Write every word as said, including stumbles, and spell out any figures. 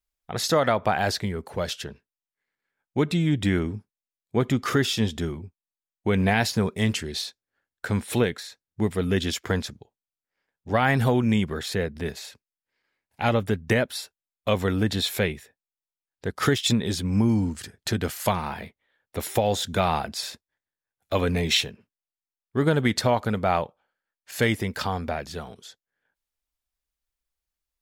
I'll start out by asking you a question. What do you do, what do Christians do when national interest conflicts with religious principle? Reinhold Niebuhr said this: out of the depths of religious faith, the Christian is moved to defy the false gods of a nation. We're going to be talking about faith in combat zones.